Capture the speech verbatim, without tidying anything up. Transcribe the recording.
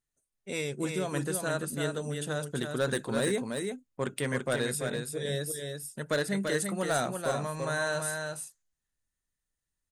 Eh, Eh, últimamente estar últimamente viendo estar viendo muchas muchas películas de películas de comedia comedia porque me porque me parecen, parece, pues, pues, me me parecen que es parecen como que es la como la forma forma más más